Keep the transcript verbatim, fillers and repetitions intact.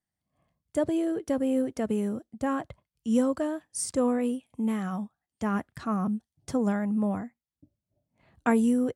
w w w dot yoga story now dot com to learn more. Are you